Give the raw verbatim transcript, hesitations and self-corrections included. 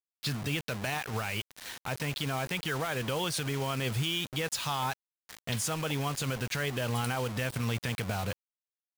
to get the bat right. I think, you know, I think you're right. Adolis would be one. If he gets hot and somebody wants him at the trade deadline, I would definitely think about it.